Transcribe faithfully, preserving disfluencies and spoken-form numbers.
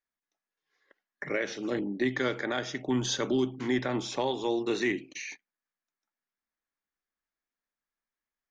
Res no indica que n'hagi concebut ni tan sols el desig.